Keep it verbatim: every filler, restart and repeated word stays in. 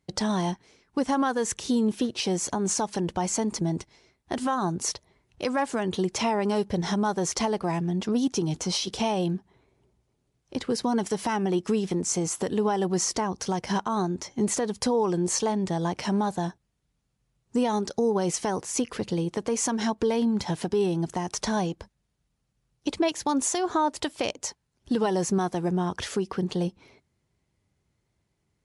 Attire, with her mother's keen features unsoftened by sentiment, advanced, irreverently tearing open her mother's telegram and reading it as she came. It was one of the family grievances that Luella was stout like her aunt instead of tall and slender like her mother. The aunt always felt secretly that they somehow blamed her for being of that type. "It makes one so hard to fit," Luella's mother remarked frequently.